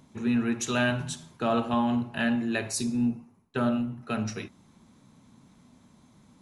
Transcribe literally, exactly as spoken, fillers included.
between Richland, Calhoun, and Lexington County.